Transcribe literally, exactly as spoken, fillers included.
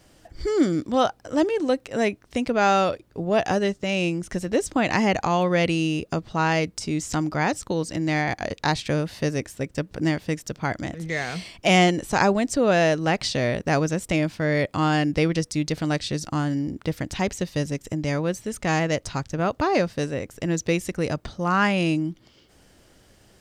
Hmm. Well, let me look, like, think about what other things, because at this point I had already applied to some grad schools in their astrophysics, like de- in their physics department. Yeah. And so I went to a lecture that was at Stanford on, they would just do different lectures on different types of physics. And there was this guy that talked about biophysics, and it was basically applying